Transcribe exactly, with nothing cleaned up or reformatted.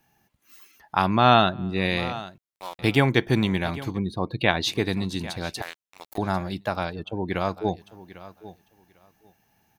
아마 인제 배기영 대표님이랑 두 분이서 어떻게 아시게 됐는지는 제가 잘 보고 나면 이따가 여쭤보기로 하고